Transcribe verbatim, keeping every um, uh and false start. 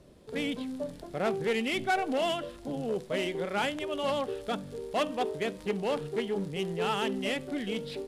Разверни гармошку, поиграй немножко. Он в ответ: Тимошка, у меня не клич.